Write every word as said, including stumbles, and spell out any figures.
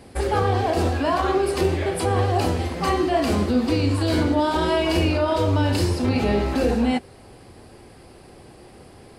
The reason why you're much sweeter, goodness.